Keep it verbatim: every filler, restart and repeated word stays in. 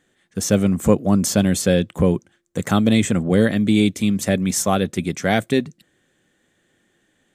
The seven foot one center said, quote, "The combination of where N B A teams had me slotted to get drafted